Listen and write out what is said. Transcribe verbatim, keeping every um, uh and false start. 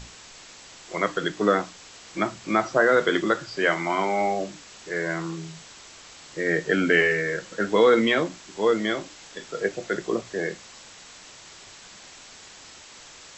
una película, una, una saga de películas que se llamó eh, eh, el de El juego del miedo, el juego del miedo, esta- estas películas que